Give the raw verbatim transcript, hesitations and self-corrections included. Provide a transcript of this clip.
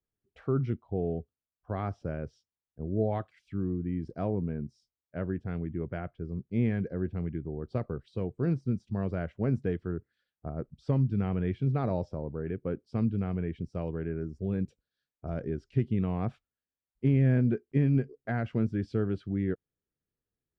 liturgical process and walk through these elements every time we do a baptism and every time we do the Lord's Supper. So, for instance, tomorrow's Ash Wednesday for uh, some denominations, not all celebrate it, but some denominations celebrate it as Lent uh, is kicking off. And in Ash Wednesday service, we